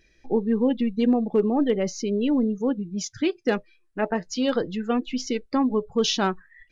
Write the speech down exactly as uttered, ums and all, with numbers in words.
au bureau du démembrement de la C E N I au niveau du district à partir du vingt-huit septembre prochain.